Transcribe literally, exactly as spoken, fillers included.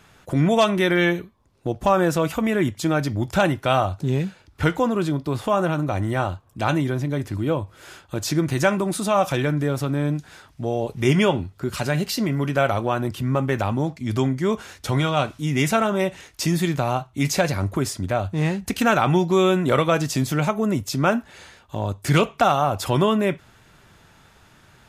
공모관계를 뭐 포함해서 혐의를 입증하지 못하니까 예. 별건으로 지금 또 소환을 하는 거 아니냐라는 이런 생각이 들고요. 어, 지금 대장동 수사와 관련되어서는 뭐 네 명 그 가장 핵심 인물이다라고 하는 김만배, 남욱, 유동규, 정영학 이 네 사람의 진술이 다 일치하지 않고 있습니다. 예. 특히나 남욱은 여러 가지 진술을 하고는 있지만 어, 들었다 전원의